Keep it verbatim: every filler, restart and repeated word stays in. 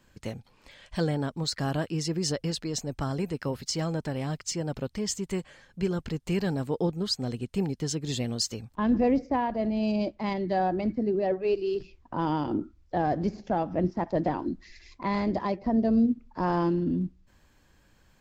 Helena Moskara изјави за Ес Би Ес Непали дека официјалната реакција на протестите била претерана во однос на легитимните загрижености. I'm very sad and, and uh, mentally we are really um, uh, disturbed and shattered down. And I condemn um,